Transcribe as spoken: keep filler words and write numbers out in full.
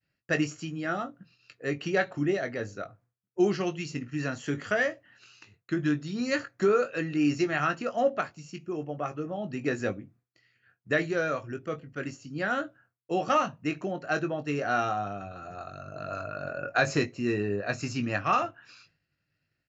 palestinien euh, qui a coulé à Gaza. Aujourd'hui, c'est plus un secret que de dire que les Émiratis ont participé au bombardement des Gazaouis. D'ailleurs, le peuple palestinien aura des comptes à demander à, à, cette, à ces Émirats